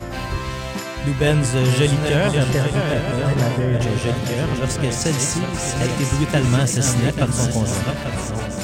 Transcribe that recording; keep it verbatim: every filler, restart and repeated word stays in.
Lubens Joli Cœur, Joli Cœur, lorsque celle-ci a été brutalement assassinée par son conjoint.